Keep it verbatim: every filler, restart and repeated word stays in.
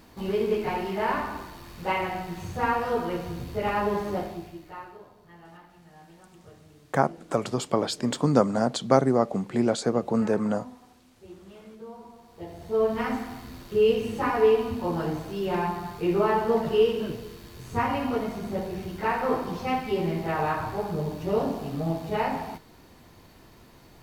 Nivel de calidad garantizado, registrado, certificado, nada más ni nada menos que por el... Cap dels dos palestins condemnats va arribar a complir la seva condemna. Teniendo personas que saben, como decía Eduardo, que salen con ese certificado y ya tienen trabajo, muchos y muchas,